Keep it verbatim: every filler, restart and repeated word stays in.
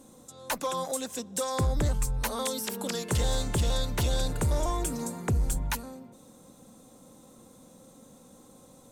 À part on les fait dormir. Oh, ils savent qu'on est gang, gang, gang. Oh non.